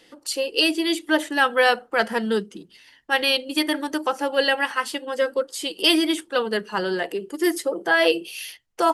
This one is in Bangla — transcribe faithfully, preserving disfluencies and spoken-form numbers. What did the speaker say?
হচ্ছে এই জিনিসগুলো আসলে আমরা প্রাধান্য দিই। মানে নিজেদের মধ্যে কথা বললে আমরা হাসি মজা করছি, এই জিনিসগুলো আমাদের ভালো লাগে, বুঝেছো? তাই